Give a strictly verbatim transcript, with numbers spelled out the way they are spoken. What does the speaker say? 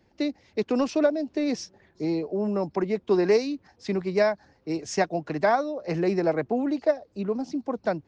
Esto no solamente es eh, un proyecto de ley, sino que ya eh, se ha concretado, es ley de la República y lo más importante,